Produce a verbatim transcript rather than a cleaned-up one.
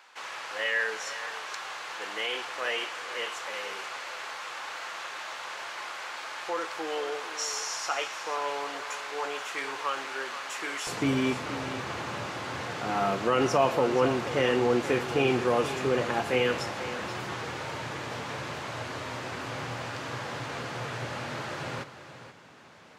There's the nameplate. It's a Portacool Cyclone twenty-two hundred two-speed. Uh, runs off a one ten, one fifteen, draws two and a half amps.